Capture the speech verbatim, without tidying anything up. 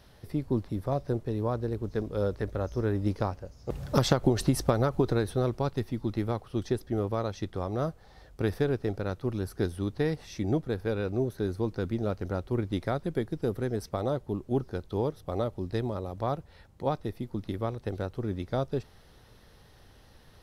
fi cultivat în perioadele cu tem temperatură ridicată. Așa cum știți, spanacul tradițional poate fi cultivat cu succes primăvara și toamna, preferă temperaturile scăzute și nu preferă, nu se dezvoltă bine la temperaturi ridicate, pe câtă vreme spanacul urcător, spanacul de malabar, poate fi cultivat la temperaturi ridicate.